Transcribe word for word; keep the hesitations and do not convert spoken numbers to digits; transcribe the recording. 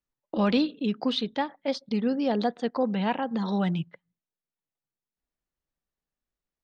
Hori ikusita, ez dirudi aldatzeko beharra dagoenik.